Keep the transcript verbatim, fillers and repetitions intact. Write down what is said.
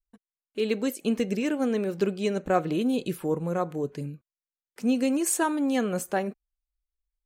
или быть интегрированными в другие направления и формы работы. Книга, несомненно, станет